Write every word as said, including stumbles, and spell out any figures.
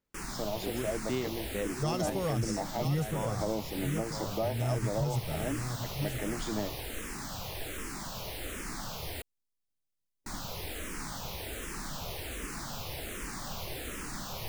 God is for us. He is for us. خلاص المنصب ضايع عايز اروح كمان ما اتكلمش نهائي.